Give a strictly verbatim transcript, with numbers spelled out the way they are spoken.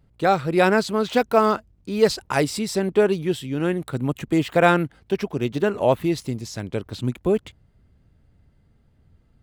کیٛاہ ہرٔیانہ ہس مَنٛز چھا کانٛہہ E S I C centre یُس یوٗنٲنی خدمت چھُ پیش کران تہٕ چھکھ ریٖجنَل آفِس تِہنٛدِ سینٹر قٕسمٕکۍ پٲٹھۍ؟